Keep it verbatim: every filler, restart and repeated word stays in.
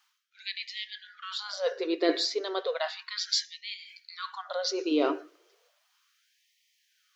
Organitzà nombroses activitats cinematogràfiques a Sabadell, lloc on residia.